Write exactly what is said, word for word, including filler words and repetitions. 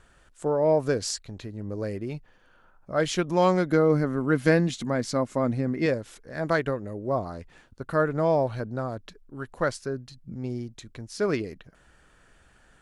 For all this, continued Milady, I should long ago have revenged myself on him if, and I don't know why, the Cardinal had not requested me to conciliate him.